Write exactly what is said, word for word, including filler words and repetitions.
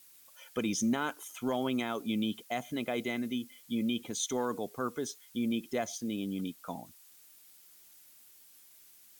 but he's not throwing out unique ethnic identity, unique historical purpose, unique destiny, and unique calling.